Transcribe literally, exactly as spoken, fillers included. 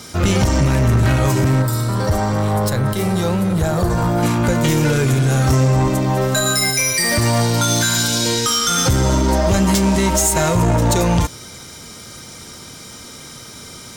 別問候，曾經擁有，不要淚流。溫馨的手中。